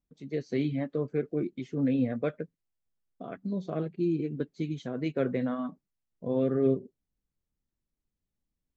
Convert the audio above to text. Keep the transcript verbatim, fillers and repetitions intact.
चीजें सही हैं तो फिर कोई इशू नहीं है, बट आठ नौ साल की एक बच्ची की शादी कर देना और